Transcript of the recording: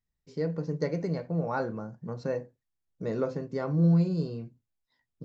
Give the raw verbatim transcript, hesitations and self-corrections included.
decía, pues sentía que tenía como alma, no sé, me lo sentía muy,